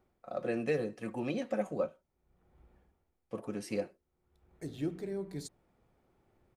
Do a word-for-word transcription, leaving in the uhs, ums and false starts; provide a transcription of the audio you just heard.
aprender, entre comillas, para jugar, por curiosidad. Yo creo que